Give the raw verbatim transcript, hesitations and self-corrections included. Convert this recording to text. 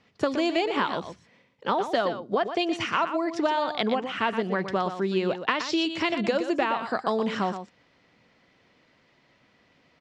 to live in health. And also, what things have worked well and what hasn't worked well for you as she kind of goes about her own health